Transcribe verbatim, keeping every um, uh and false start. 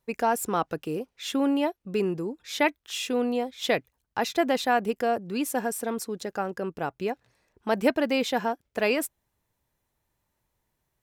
विकासमापके शून्य बिन्दु षट् शून्य षट् अष्टदशाधिक द्विसहस्रं सूचकाङ्कं प्राप्य, मध्यप्रदेशः त्रयस्